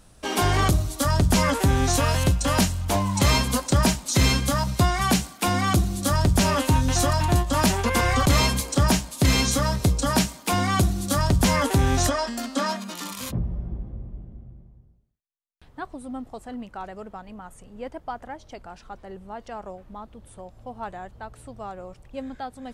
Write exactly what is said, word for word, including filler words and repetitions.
Նախ ուզում եմ խոսել մի կարևոր բանի մասին։ Եթե պատրաստ չեք աշխատել վաճառող, մատուցող, խոհարար, տաքսու վարորդ եւ մտածում եք